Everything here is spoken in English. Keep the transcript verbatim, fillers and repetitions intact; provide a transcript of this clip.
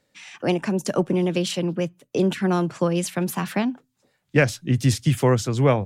when it comes to open innovation with internal employees from Safran? Yes, it is key for us as well.